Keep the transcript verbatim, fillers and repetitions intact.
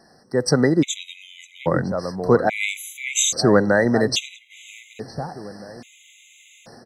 get to meet each other more, and put a to a name in a chat.